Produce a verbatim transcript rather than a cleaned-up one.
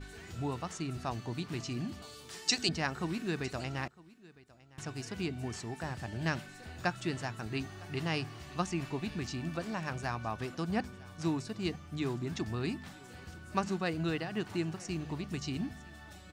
mua vaccine phòng Covid mười chín. Trước tình trạng không ít người bày tỏ e ngại sau khi xuất hiện một số ca phản ứng nặng, các chuyên gia khẳng định đến nay vaccine Covid mười chín vẫn là hàng rào bảo vệ tốt nhất dù xuất hiện nhiều biến chủng mới. Mặc dù vậy, người đã được tiêm vaccine Covid mười chín